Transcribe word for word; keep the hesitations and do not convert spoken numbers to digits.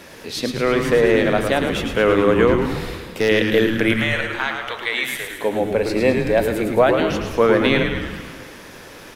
Siempre lo dice Graciano y siempre lo digo yo, que el primer acto que hice como presidente hace cinco años fue venir